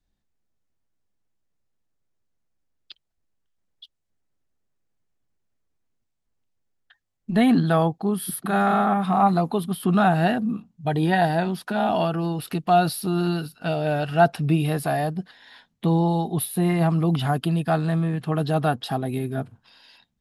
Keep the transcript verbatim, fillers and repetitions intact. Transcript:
नहीं, लौकुश का, हाँ लौकुश को सुना है। बढ़िया है उसका, और उसके पास अ, रथ भी है शायद। तो उससे हम लोग झांकी निकालने में भी थोड़ा ज्यादा अच्छा लगेगा।